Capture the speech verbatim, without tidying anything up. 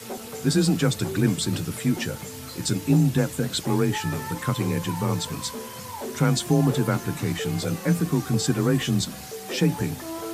This isn't just a glimpse into the future, it's an in-depth exploration of the cutting-edge advancements, transformative applications and ethical considerations shaping